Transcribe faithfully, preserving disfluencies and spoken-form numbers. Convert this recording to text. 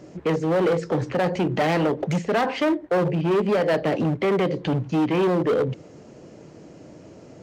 as well as constructive dialogue, disruption or behavior that are intended to derail the